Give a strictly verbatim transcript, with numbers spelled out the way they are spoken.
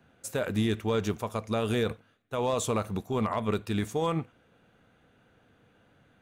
تأدية واجب فقط لا غير. تواصلك بكون عبر التليفون